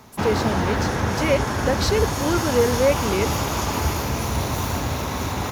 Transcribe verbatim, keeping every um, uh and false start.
station अछि जे दक्षिण पूर्व रेलवेक लेल